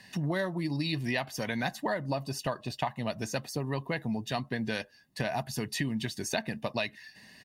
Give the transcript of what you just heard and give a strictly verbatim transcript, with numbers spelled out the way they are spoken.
where we leave the episode. And that's where I'd love to start just talking about this episode real quick. And we'll jump into to episode two in just a second. But like,